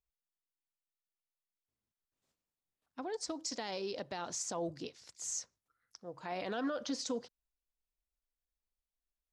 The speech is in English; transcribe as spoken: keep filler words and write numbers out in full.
I want to talk today about soul gifts, okay? And I'm not just talking